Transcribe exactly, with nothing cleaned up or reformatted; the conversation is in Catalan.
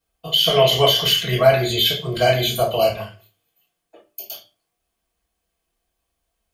Són els boscos primaris i secundaris de plana.